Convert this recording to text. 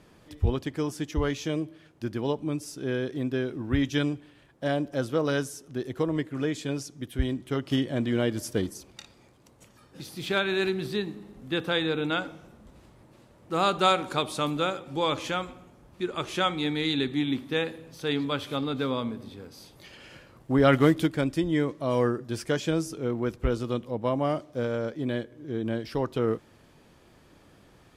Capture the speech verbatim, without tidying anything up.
political situation, the developments uh, in the region, and as well as the economic relations between Turkey and the United States. İstişarelerimizin detaylarına daha dar kapsamda bu akşam bir akşam yemeğiyle birlikte Sayın Başkan'la devam edeceğiz. We are going to continue our discussions uh, with President Obama uh, in a in a shorter